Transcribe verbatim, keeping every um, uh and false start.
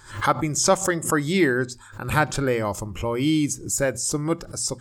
have been suffering for years and had to lay off employees, said Summit